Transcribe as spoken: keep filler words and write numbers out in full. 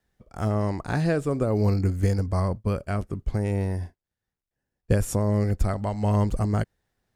Um, I had something I wanted to vent about, but after playing that song and talking about moms, I'm not.